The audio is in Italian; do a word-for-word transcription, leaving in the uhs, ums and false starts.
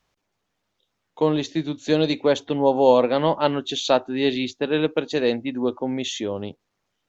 Con l'istituzione di questo nuovo organo hanno cessato di esistere le precedenti due commissioni.